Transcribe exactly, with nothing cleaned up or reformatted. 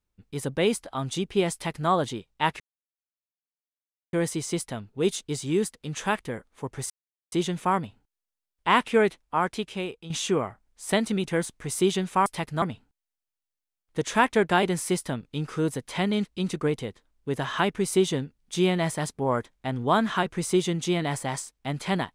is based on G P S technology accuracy system, which is used in tractor for precision farming. Accurate R T K ensure centimeters precision farm technology. The tractor guidance system includes a ten inch integrated with a high-precision G N S S board and one high-precision G N S S antenna